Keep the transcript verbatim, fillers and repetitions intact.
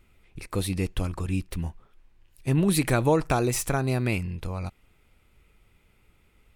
il cosiddetto algoritmo, è musica volta all'estraneamento, alla